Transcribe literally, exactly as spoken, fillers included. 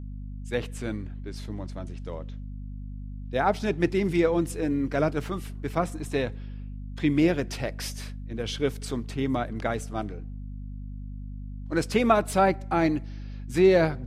sechzehn bis fünfundzwanzig dort. Der Abschnitt, mit dem wir uns in Galater fünf befassen, ist der primäre Text in der Schrift zum Thema im Geist wandeln. Und das Thema zeigt ein sehr